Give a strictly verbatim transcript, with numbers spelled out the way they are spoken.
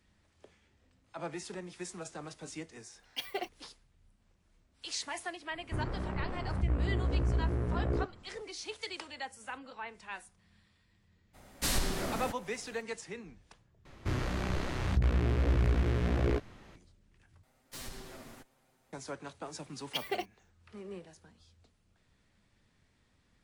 Aber willst du denn nicht wissen, was damals passiert ist? ich, ich schmeiß doch nicht meine gesamte Vergangenheit auf den Müll, nur wegen so einer vollkommen irren Geschichte, die du dir da zusammengeräumt hast. Aber wo willst du denn jetzt hin? Kannst du heute Nacht bei uns auf dem Sofa pennen? Nee, nee, das mach ich.